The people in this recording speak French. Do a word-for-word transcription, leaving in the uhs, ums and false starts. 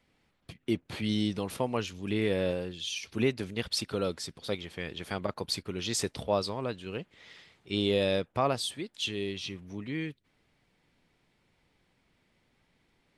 Et puis, dans le fond, moi, je voulais, euh, je voulais devenir psychologue. C'est pour ça que j'ai fait, j'ai fait un bac en psychologie. C'est trois ans la durée. Et euh, par la suite, j'ai, j'ai voulu.